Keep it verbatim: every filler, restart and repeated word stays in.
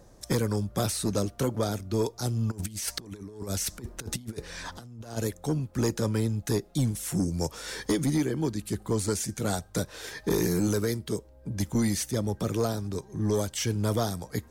Erano un passo dal traguardo, hanno visto le loro aspettative andare completamente in fumo e vi diremo di che cosa si tratta. Eh, l'evento di cui stiamo parlando, lo accennavamo, è